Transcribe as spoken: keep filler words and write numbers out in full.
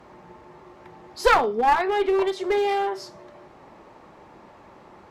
So, why am I doing this, you may ask?